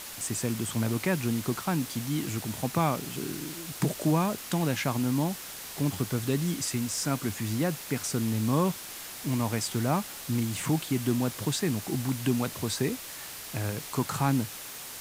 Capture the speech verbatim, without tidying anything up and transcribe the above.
C'est celle de son avocat, Johnny Cochran, qui dit « Je comprends pas, je... pourquoi tant d'acharnement contre Puff Daddy ? C'est une simple fusillade, personne n'est mort, on en reste là, mais il faut qu'il y ait deux mois de procès. » Donc au bout de deux mois de procès, euh, Cochran